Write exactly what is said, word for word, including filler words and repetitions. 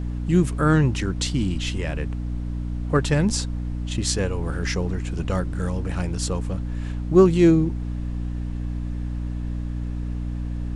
"You've earned your tea," she added. "Hortense," she said over her shoulder to the dark girl behind the sofa, "will you